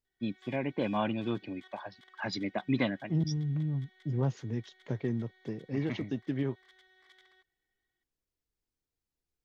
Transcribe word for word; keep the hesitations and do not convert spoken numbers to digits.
につられて、周りの同期もいっぱいはじ始めたみたいな感じでした。うん、いますね、きっかけになって。え、じゃあちょっと行ってみよう。